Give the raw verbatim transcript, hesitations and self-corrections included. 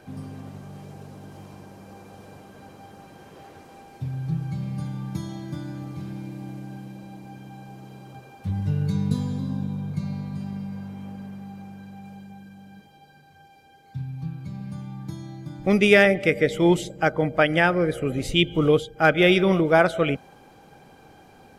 Un día en que Jesús, acompañado de sus discípulos, había ido a un lugar solitario,